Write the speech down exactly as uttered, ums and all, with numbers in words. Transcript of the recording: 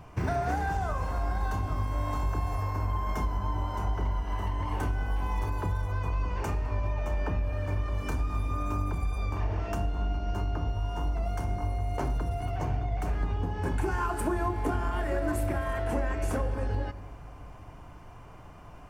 The clouds will part and the sky cracks open.